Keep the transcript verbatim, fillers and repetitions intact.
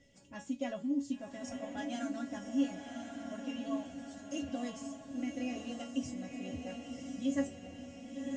Así que a los músicos que nos acompañaron hoy también, porque digo, esto es una entrega de vivienda, es una fiesta. Y esas